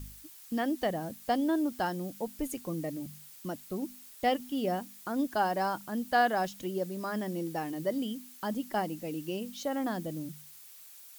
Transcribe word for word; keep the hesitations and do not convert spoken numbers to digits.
ನಂತರ ತನ್ನನ್ನು ತಾನು ಒಪ್ಪಿಸಿಕೊಂಡನು ಮತ್ತು ಟರ್ಕಿಯ ಅಂಕಾರಾ ಅಂತಾರಾಷ್ಟ್ರೀಯ ವಿಮಾನ ನಿಲ್ದಾಣದಲ್ಲಿ ಅಧಿಕಾರಿಗಳಿಗೆ ಶರಣಾದನು.